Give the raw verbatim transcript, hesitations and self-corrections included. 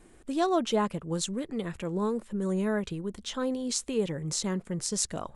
The Yellow Jacket was written after long familiarity with the Chinese theater in San Francisco.